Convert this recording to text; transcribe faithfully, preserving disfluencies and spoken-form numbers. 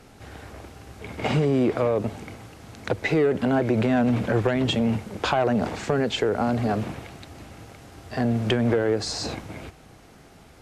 he uh, appeared, and I began arranging, piling up furniture on him and doing various